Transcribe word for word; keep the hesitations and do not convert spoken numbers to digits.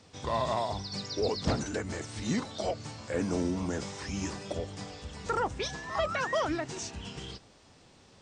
Όταν λέμε φύρκο, εννοούμε φύρκο. Τροφή με τα όλα της.